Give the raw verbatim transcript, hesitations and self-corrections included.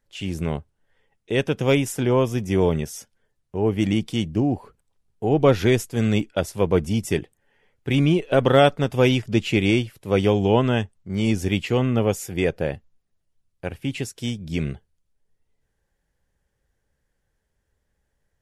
Чизно. Это твои слезы, Дионис. О великий дух, о божественный освободитель, прими обратно твоих дочерей в твое лоно неизреченного света. Орфический гимн.